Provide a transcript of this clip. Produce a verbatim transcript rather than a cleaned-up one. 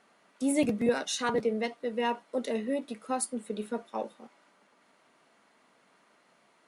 Diese Gebühr schadet dem Wettbewerb und erhöht die Kosten für die Verbraucher.